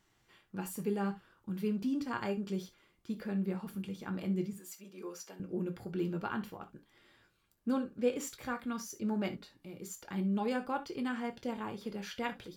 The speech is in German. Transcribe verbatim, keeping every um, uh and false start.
Was will er und wem dient er eigentlich? Die können wir hoffentlich am Ende dieses Videos dann ohne Probleme beantworten. Nun, wer ist Kragnos im Moment? Er ist ein neuer Gott innerhalb der Reiche der Sterblichen.